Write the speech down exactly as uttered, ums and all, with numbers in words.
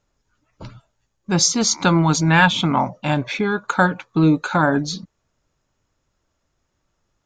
The system was national, and pure carte bleu cards